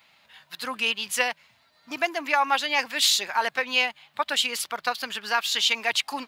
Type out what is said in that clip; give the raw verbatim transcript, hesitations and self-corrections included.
w drugiej lidze. Nie będę mówiła o marzeniach wyższych, ale pewnie po to się jest sportowcem, żeby zawsze sięgać ku